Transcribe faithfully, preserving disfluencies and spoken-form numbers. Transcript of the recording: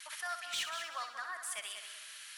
Well, Philip, you surely will not, said Amy.